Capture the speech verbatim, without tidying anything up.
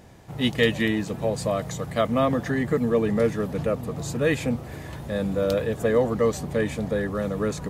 E K Gs, a pulse ox, or capnometry. You couldn't really measure the depth of the sedation, and uh, if they overdosed the patient, they ran the risk of